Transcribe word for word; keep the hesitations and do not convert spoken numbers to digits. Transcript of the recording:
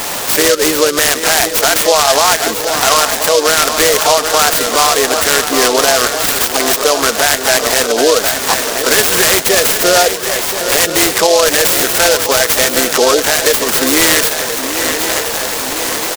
field easily man-packed. That's why I like them. I don't have to tote around a big hard plastic body of a turkey or whatever. I can just throw them in a backpack and head to the woods. But this is an H S Strut hand decoy, and this is a Featherflex hand decoy. We've had this one for years.